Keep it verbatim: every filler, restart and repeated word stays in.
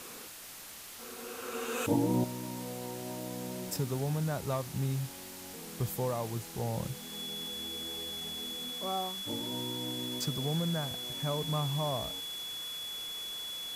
To the woman that loved me before I was born. Wow. To the woman that held my heart